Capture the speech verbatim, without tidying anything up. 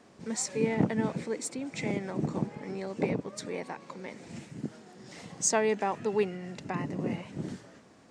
atmosphere, and hopefully steam train will come and you'll be able to hear that come in. Sorry about the wind, by the way.